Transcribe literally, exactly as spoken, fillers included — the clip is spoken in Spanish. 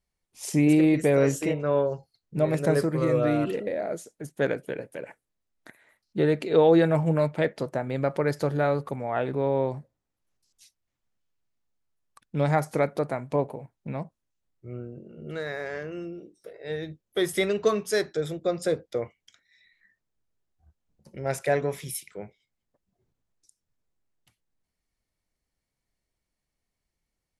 Es que Sí, visto pero es así que no, no me no, no están le puedo surgiendo dar. ideas. Espera, espera, espera. Yo de que obvio no es un objeto, también va por estos lados como algo, no es abstracto tampoco, ¿no? Mm, eh, eh, pues tiene un concepto, es un concepto, más que algo físico.